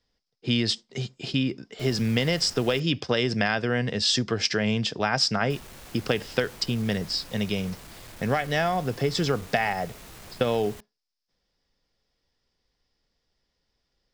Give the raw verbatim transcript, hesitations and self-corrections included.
He is he, he his minutes, the way he plays Mathurin is super strange. Last night he played thirteen minutes in a game, and right now the Pacers are bad. So